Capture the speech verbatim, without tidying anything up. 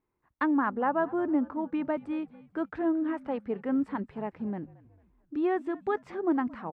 आं माब्लाबाबो नोंखौ बेबादि गोख्रों हास्थायफेरगोन सानफेराखैमोन। बियो जोबोद सोमोनांथाव।